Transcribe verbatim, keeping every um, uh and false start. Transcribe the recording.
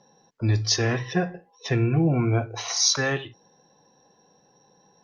Nettat tennum tsell.